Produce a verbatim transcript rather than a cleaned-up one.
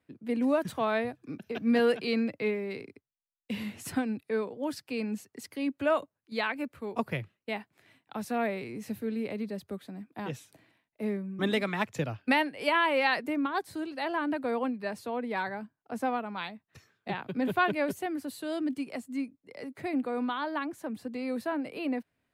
velurtrøje med en øh, sådan øh, ruskens skrigblå jakke på. Okay. Ja, og så øh, selvfølgelig Adidas-bukserne. Ja. Yes. Øhm, Man lægger mærke til dig. Men ja, ja, det er meget tydeligt. Alle andre går jo rundt i deres sorte jakker, og så var der mig. Ja, men folk er jo simpelthen så søde, men de, altså de, køen går jo meget langsomt, så det er jo sådan en af